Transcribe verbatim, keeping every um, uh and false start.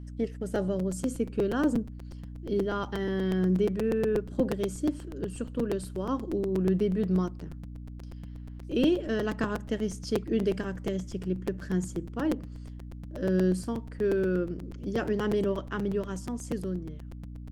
Ce qu'il faut savoir aussi, c'est que l'asthme, il a un début progressif, surtout le soir ou le début de matin. Et euh, la caractéristique, une des caractéristiques les plus principales, euh, sont qu'il y a une amélior- amélioration saisonnière.